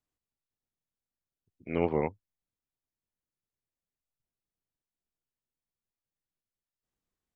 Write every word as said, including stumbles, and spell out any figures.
Não vão.